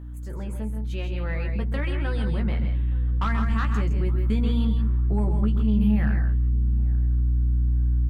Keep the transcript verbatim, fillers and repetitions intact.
Constantly since January, but thirty million women are impacted with thinning or weakening hair.